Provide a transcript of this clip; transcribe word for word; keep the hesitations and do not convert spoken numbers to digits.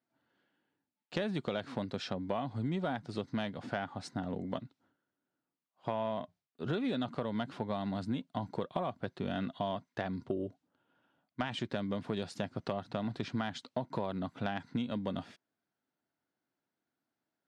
Kezdjük a legfontosabbal, hogy mi változott meg a felhasználókban. Ha röviden akarom megfogalmazni, akkor alapvetően a tempó. Más ütemben fogyasztják a tartalmat, és mást akarnak látni abban a